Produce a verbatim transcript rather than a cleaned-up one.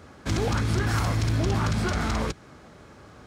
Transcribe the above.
Watch out! Watch out!